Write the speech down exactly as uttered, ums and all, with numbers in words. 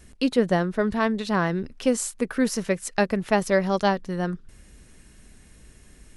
Each of them, from time to time, kissed the crucifix a confessor held out to them.